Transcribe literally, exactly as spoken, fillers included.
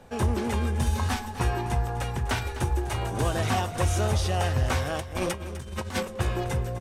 Wanna have the sunshine.